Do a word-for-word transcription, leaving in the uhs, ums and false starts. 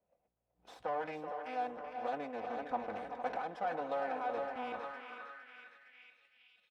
starting and running a good company. Like, I'm trying to learn how to be